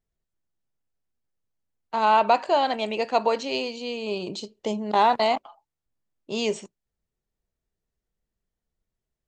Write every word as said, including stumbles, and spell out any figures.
Ah, bacana. Minha amiga acabou de, de, de terminar, né? Isso.